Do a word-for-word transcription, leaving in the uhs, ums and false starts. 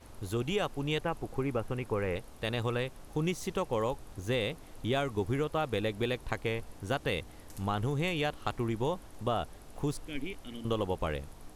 যদি আপুনি এটা পুখুৰী বাছনি কৰে, তেনেহ'লে সুনিশ্চিত কৰক যে ইয়াৰ গভীৰতা বেলেগ বেলেগ থাকে যাতে মানুহে ইয়াত সাঁতুৰিব বা খোজ কাঢ়ি আনন্দ ল'ব পাৰে।